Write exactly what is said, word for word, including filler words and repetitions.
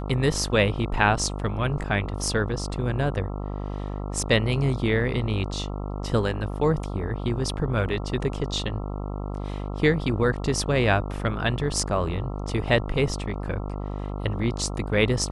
In this way he passed from one kind of service to another, spending a year in each, till in the fourth year he was promoted to the kitchen. Here he worked his way up from under scullion to head pastry cook, and reached the greatest